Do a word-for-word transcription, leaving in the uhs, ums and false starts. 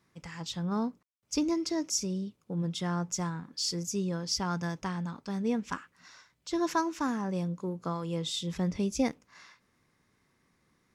达成哦。今天这集我们就要讲实际有效的大脑锻炼法，这个方法连 Google 也十分推荐。